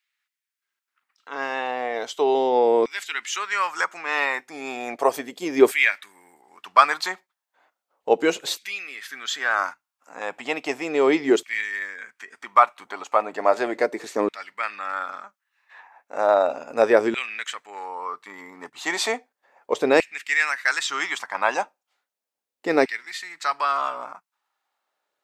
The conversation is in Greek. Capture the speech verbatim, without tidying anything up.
Ε, στο δεύτερο επεισόδιο βλέπουμε την προωθητική ιδιοφυΐα του, του Banerjee, ο οποίος στείνει στην ουσία, ε, πηγαίνει και δίνει ο ίδιος τη, τη, την πάρτη του τέλος πάντων και μαζεύει κάτι χριστιανοταλιμπάν να, να, να διαδηλώνουν έξω από την επιχείρηση, ώστε να έχει την ευκαιρία να καλέσει ο ίδιος τα κανάλια και να κερδίσει τσάμπα